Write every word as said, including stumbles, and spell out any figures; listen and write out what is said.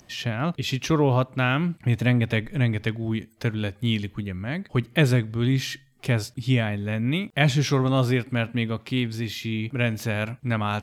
shell, és itt sorolhatnám, itt rengeteg, rengeteg új terület nyílik ugye meg, hogy ezekből is kezd hiány lenni. Elsősorban azért, mert még a képzési rendszer nem állt